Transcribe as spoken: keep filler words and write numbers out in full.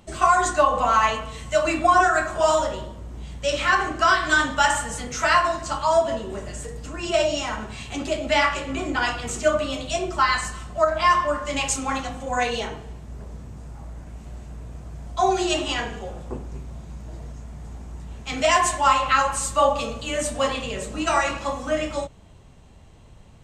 cars go by that we want our equality. They haven't gotten on buses and traveled to Albany with us at three A M and getting back at midnight and still being in class or at work the next morning at four A M Only a handful. And that's why Outspoken is what it is. We are a political